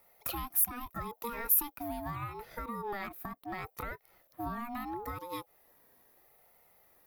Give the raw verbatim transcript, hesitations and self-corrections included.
ट्र्याक्सलाई ऐतिहासिक विवरणहरू मार्फत मात्र वर्णन गरिए।